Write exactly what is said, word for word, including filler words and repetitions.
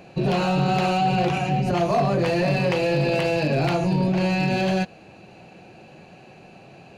سواره